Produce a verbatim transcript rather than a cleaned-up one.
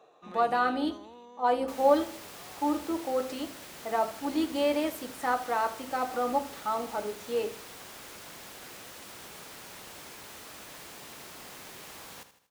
बदामी ऐहोल कुर्तुकोटी र पुलिगेरे शिक्षा प्राप्तिका प्रमुख ठाउँहरू थिए।